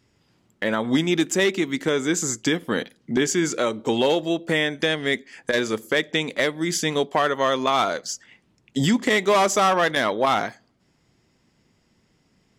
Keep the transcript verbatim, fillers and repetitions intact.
And we need to take it because this is different. This is a global pandemic that is affecting every single part of our lives. You can't go outside right now. Why?